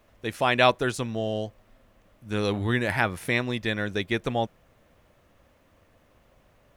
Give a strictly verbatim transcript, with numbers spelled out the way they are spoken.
They find out there's a mole. They're like, we're going to have a family dinner. They get them all.